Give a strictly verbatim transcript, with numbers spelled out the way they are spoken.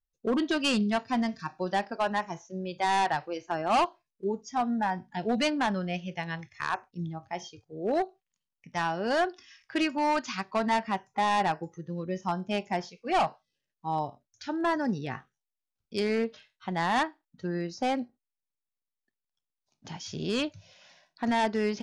오른쪽에 입력하는 값보다 크거나 같습니다. 라고 해서요. 오천만, 아니, 오백만 원에 해당한 값 입력하시고 그 다음 그리고 작거나 같다 라고 부등호를 선택하시고요. 어, 천만 원 이하 일, 하나, 둘, 셋 다시 하나, 둘, 셋